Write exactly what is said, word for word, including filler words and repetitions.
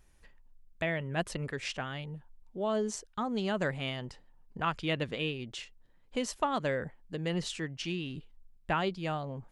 Baron Metzengerstein was, on the other hand, not yet of age. His father, the Minister G, died young